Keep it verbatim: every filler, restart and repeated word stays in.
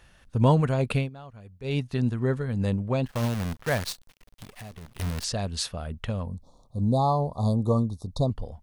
The moment I came out, I bathed in the river and then went home and dressed, he added in a satisfied tone. And now I am going to the temple.